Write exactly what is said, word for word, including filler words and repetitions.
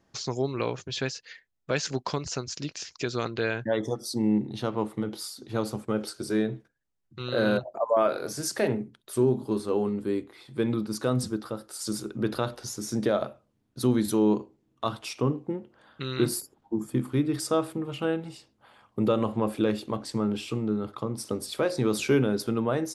draußen rumlaufen. Ich weiß, weißt du, wo Konstanz liegt? Das liegt ja so an der. Ja, ich hab's in, ich habe auf Maps, ich habe es auf Maps gesehen. Äh, Mm, aber es ist kein so großer Unweg. Wenn du das Ganze betrachtest, das, betrachtest, das sind ja sowieso acht Stunden mm, bis zu Friedrichshafen wahrscheinlich. Und dann nochmal vielleicht maximal eine Stunde nach Konstanz. Ich weiß nicht, was schöner ist. Wenn du meinst,